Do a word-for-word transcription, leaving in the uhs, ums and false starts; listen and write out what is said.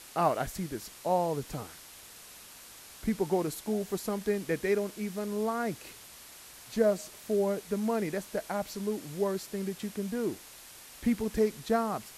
out. I see this all the time. People go to school for something that they don't even like just for the money. That's the absolute worst thing that you can do. People take jobs